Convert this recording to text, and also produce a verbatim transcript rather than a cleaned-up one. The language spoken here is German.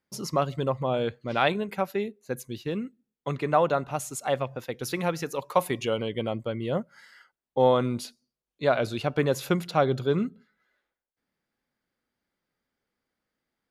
ist, mache ich mir nochmal meinen eigenen Kaffee, setze mich hin und genau dann passt es einfach perfekt. Deswegen habe ich es jetzt auch Coffee Journal genannt bei mir. Und ja, also ich hab, bin jetzt fünf Tage drin.